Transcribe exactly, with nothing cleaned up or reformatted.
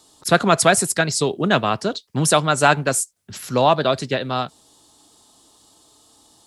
zwei Komma zwei ist jetzt gar nicht so unerwartet. Man muss ja auch mal sagen, dass Floor bedeutet ja immer